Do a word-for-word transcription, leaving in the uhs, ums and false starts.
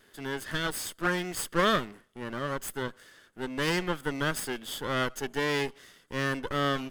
Is has spring sprung, you know, that's the the name of the message uh, today, and um,